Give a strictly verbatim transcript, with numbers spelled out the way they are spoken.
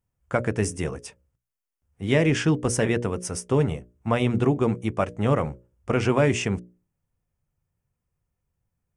Как это сделать? Я решил посоветоваться с Тони, моим другом и партнером, проживающим